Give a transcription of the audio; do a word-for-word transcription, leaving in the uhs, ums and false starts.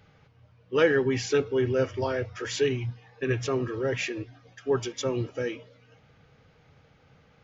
Later we simply left life proceed in its own direction, towards its own fate.